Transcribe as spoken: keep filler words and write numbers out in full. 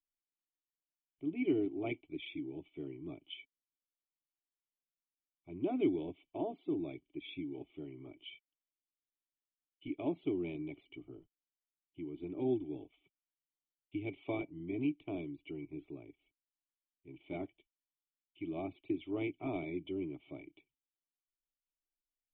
The leader liked the she-wolf very much. Another wolf also liked the she-wolf very much. He also ran next to her. He was an old wolf. He had fought many times during his life. In fact, he lost his right eye during a fight.